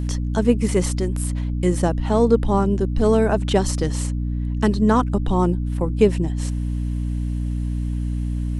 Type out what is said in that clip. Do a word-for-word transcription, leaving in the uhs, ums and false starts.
of existence is upheld upon the pillar of justice, and not upon forgiveness.